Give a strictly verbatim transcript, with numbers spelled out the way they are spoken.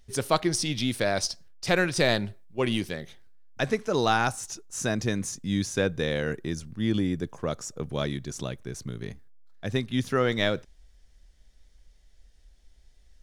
It's a fucking C G fest. ten out of ten. What do you think? I think the last sentence you said there is really the crux of why you dislike this movie. I think you throwing out